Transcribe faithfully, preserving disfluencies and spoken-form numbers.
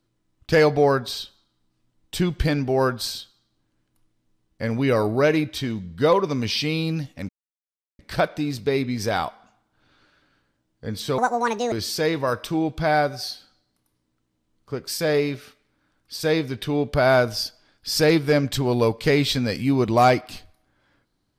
tailboards, two pin boards, and we are ready to go to the machine and cut these babies out. And so what we'll want to do is save our tool paths, click save, save the tool paths, save them to a location that you would like.